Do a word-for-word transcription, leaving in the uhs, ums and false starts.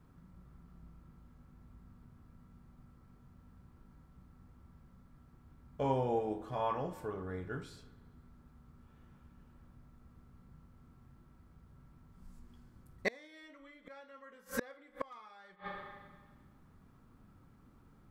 O'Connell for the Raiders. And we've got number to seventy-five,